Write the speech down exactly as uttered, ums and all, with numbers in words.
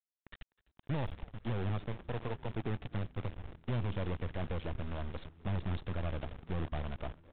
No, joulunaisten porukko kompittiin, että piasosarja tehdään pois lähtenyt lähes naisten kavareita joulupäivänäkään.